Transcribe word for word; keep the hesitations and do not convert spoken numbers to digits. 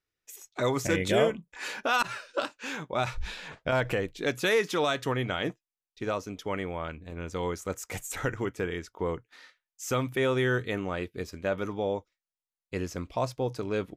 I almost there said June. Well, okay. Today is July twenty-ninth, twenty twenty-one. And as always, let's get started with today's quote. Some failure in life is inevitable. It is impossible to live